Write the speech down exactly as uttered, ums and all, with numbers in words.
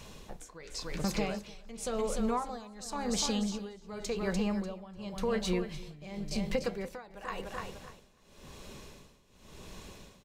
That's great. great. Okay. And so, and so normally on your sewing machine, you would rotate your hand wheel, one hand towards you, and you'd pick up your thread. But I, I